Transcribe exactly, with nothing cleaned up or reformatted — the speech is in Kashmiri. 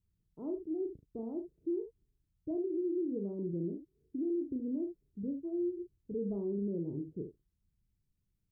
آؤٹ-لیٹ پاس چھُ تَمہِ وِزِ یِوان دِنہٕ ییٚلہِ ٹیٖمس دِفٲعی رِباونٛڈ میلان چھُ۔